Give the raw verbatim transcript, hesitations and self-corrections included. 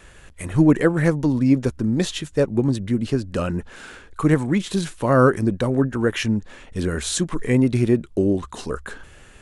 And who would ever have believed that the mischief that woman's beauty has done could have reached as far in the downward direction as our superannuated old clerk?